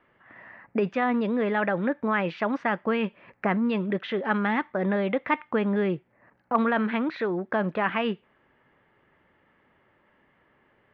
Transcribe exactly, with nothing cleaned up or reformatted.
Để cho những người lao động nước ngoài sống xa quê cảm nhận được sự ấm áp ở nơi đất khách quê người, ông Lâm Hán Sửu còn cho hay.